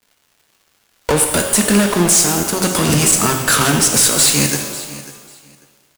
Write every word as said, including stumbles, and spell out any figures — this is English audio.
Of particular concern to the police are crimes associated